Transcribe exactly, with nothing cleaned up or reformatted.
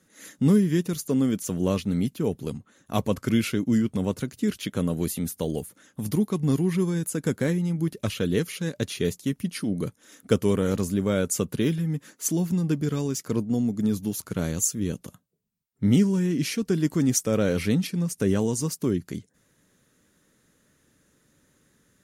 Но и ветер становится влажным и теплым, а под крышей уютного трактирчика на восемь столов вдруг обнаруживается какая-нибудь ошалевшая от счастья печуга, которая разливается трелями, словно добиралась к родному гнезду с края света. Милая, еще далеко не старая женщина стояла за стойкой.